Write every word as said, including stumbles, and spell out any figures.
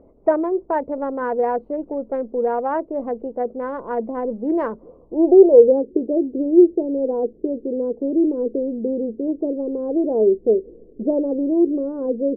Summons પાઠવવામાં આવ્યા છે। કોઈપણ પુરાવા કે હકીકતના આધાર વિના ઈડીનો વ્યક્તિગત દ્વેષ અને રાજકીય ચૂનાખોરી માટે દુરુપયોગ કરવામાં આવી રહ્યો છે, જેના વિરોધમાં આજે